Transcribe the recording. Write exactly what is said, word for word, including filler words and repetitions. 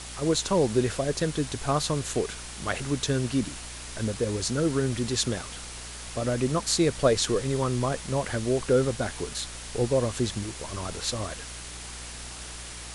I was told that if I attempted to pass on foot, my head would turn giddy, and that there was no room to dismount, but I did not see a place where anyone might not have walked over backwards, or got off his mule on either side.